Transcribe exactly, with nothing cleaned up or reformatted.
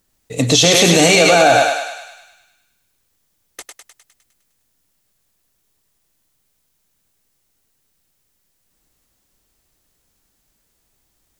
انت شايف ان هي بقى.